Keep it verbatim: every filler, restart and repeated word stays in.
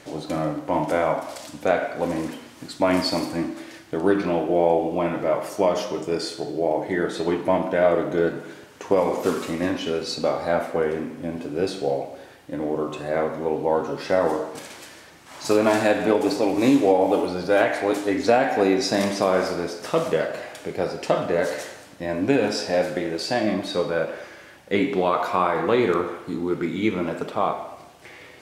was going to bump out. In fact, let me explain something. The original wall went about flush with this wall here, so we bumped out a good twelve, thirteen inches, about halfway in, into this wall, in order to have a little larger shower. So then I had to build this little knee wall that was exactly, exactly the same size as this tub deck, because the tub deck and this had to be the same so that eight block high later you would be even at the top.